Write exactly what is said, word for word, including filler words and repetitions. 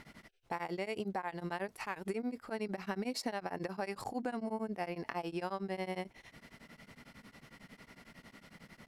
بله، این برنامه رو تقدیم میکنیم به همه شنونده های خوبمون در این ایام